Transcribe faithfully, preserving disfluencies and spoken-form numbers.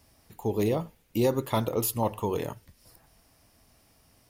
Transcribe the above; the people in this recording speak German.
Korea, eher bekannt als Nordkorea.